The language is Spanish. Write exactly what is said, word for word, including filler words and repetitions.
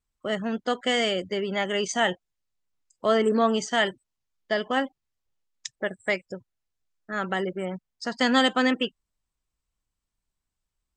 pues un toque de, de vinagre y sal, o de limón y sal, tal cual. Perfecto. Ah, vale, bien. O sea, ustedes no le ponen pico.